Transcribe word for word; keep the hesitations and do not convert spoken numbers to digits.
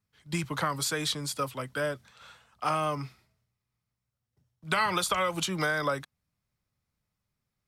deeper conversations, stuff like that. Um, Dom, let's start off with you, man. Like,